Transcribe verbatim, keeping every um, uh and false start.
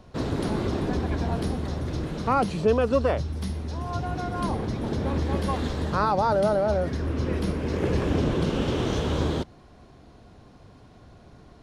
Ah, ci sei in mezzo te? No, no, no, no. Ah, vale, vale, vale.